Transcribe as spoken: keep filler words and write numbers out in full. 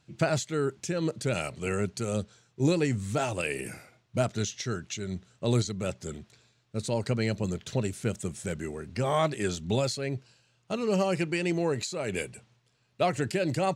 Pastor Tim Tapp there at uh, Lily Valley Baptist Church in Elizabethton. That's all coming up on the twenty-fifth of February. God is blessing. I don't know how I could be any more excited. Doctor Ken Kopp